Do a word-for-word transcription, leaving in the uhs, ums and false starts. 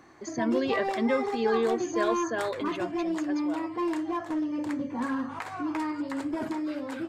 assembly of endothelial cell-cell injunctions as well.